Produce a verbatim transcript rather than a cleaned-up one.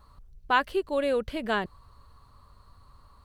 পাখি করে ওঠে গান।